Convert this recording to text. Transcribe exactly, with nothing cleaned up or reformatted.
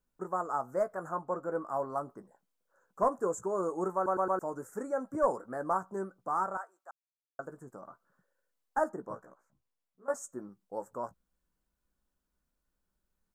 úrval af vegan hamborgurum á landinu. Komdu og skoðu úrval, fáðu frían bjór með matnum bara í dag. Eldri tuttugu ára. Eldri borgarar. Næstum of gott.